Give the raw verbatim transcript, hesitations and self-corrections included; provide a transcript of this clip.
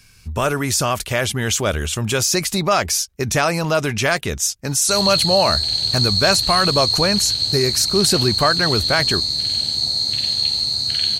Buttery soft cashmere sweaters from just sixty bucks, Italian leather jackets, and so much more. And the best part about Quince, they exclusively partner with Factory.